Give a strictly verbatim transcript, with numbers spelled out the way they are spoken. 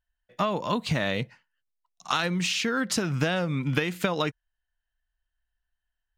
oh, okay. I'm sure to them, they felt like